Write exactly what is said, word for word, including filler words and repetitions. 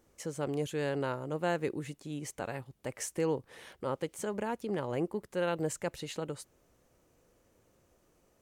se zaměřuje na nové využití starého textilu. No a teď se obrátím na Lenku, která dneska přišla do